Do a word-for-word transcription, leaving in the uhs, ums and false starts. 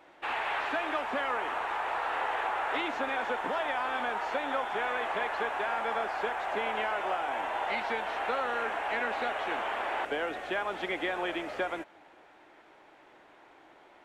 Singletary. Eason has a play on him, and Singletary takes it down to the sixteen-yard line. Eason's third interception. Bears challenging again, leading seven.